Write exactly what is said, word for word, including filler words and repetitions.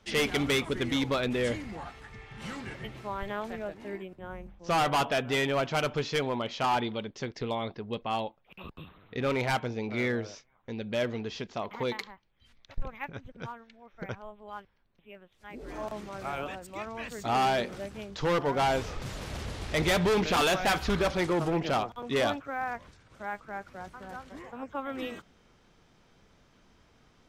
Shake and bake with the B button there. It's fine, I only got thirty-nine. Sorry about that, Daniel. I tried to push in with my shotty, but it took too long to whip out. It only happens in Gears. In the bedroom, the shit's out quick. So it happens in Modern Warfare a hell of a lot if you have a sniper. Oh my god. Alright, Torpo, guys. And get boom shot. Let's have two definitely go boom shot. Yeah. Crack, crack, crack, crack, crack. Someone cover me.